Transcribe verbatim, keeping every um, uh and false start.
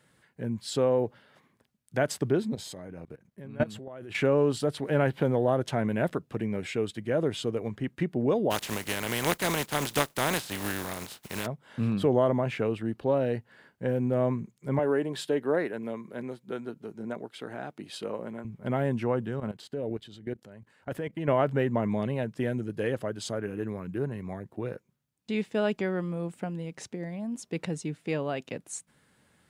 And so that's the business side of it. And mm-hmm. that's why the shows, that's and I spend a lot of time and effort putting those shows together so that when pe- people will watch them again. I mean, look how many times Duck Dynasty reruns, you know? Mm-hmm. So a lot of my shows replay, and um, and my ratings stay great, and the and the, the, the, the networks are happy. So and and I enjoy doing it still, which is a good thing. I think, you know, I've made my money. At the end of the day, if I decided I didn't want to do it anymore, I'd quit. Do you feel like you're removed from the experience because you feel like it's